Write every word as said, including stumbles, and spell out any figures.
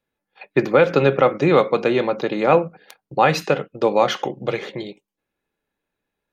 Відверто неправдиво подає матеріал майстер доважку брехні